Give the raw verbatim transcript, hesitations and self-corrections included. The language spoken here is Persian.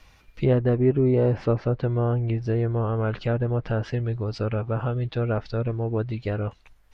بیادبی روی احساسات ما، انگیزه ما، عملکرد ما تأثیر می گذارد و همینطور رفتار ما با دیگران.